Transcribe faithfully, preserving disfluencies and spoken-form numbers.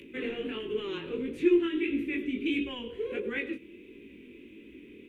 Over two hundred fifty people have registered.